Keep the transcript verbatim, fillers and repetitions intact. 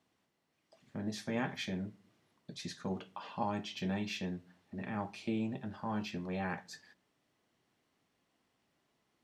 And this reaction, which is called hydrogenation, and alkene and hydrogen react.